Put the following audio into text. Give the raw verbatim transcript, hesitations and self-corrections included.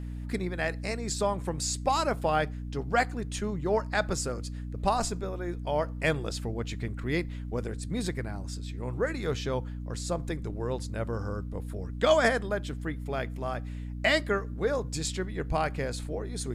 You can even add any song from Spotify directly to your episodes. The possibilities are endless for what you can create, whether it's music analysis, your own radio show, or something the world's never heard before. Go ahead and let your freak flag fly. Anchor will distribute your podcast for you, so